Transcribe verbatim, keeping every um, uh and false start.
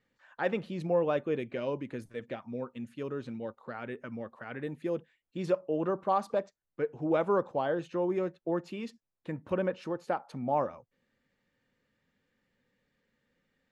I think he's more likely to go because they've got more infielders and more crowded, a more crowded infield. He's an older prospect, but whoever acquires Joey Ortiz can put him at shortstop tomorrow.